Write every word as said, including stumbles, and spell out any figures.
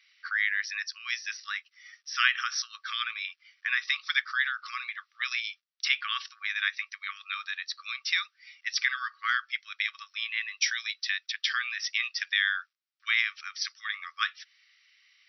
creators, and it's always this like side hustle economy. And I think for the creator economy to really take off the way that I think that we all know that it's going to, it's going to require people to be able to lean in and truly to, to turn this into their way of, of supporting their life.